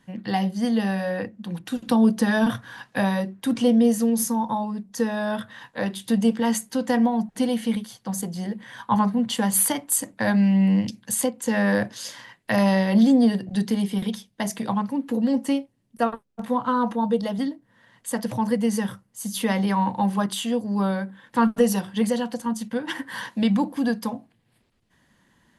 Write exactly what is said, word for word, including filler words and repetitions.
La ville, euh, donc tout en hauteur, euh, toutes les maisons sont en hauteur, euh, tu te déplaces totalement en téléphérique dans cette ville. En fin de compte, tu as sept, euh, sept euh, euh, lignes de, de téléphérique parce que, en fin de compte, pour monter d'un point A à un point B de la ville, ça te prendrait des heures si tu allais en, en voiture ou... euh, Enfin, des heures, j'exagère peut-être un petit peu, mais beaucoup de temps.